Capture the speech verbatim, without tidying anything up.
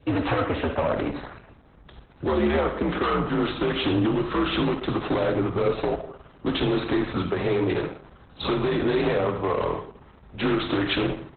the Turkish authorities? Well, you have concurrent jurisdiction. You would first you look to the flag of the vessel, which in this case is Bahamian. So they, they have uh, jurisdiction.